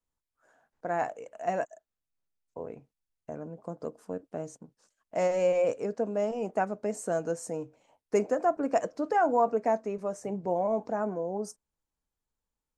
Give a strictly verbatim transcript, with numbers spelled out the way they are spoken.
Pra, ela, foi. Ela me contou que foi péssimo. É, eu também estava pensando assim, tem tanto aplicativo. Tu tem algum aplicativo assim bom para música?